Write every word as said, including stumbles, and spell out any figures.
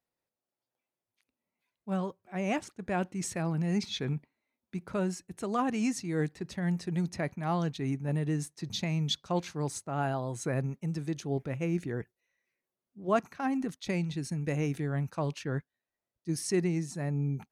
Well, I asked about desalination because it's a lot easier to turn to new technology than it is to change cultural styles and individual behavior. What kind of changes in behavior and culture do cities and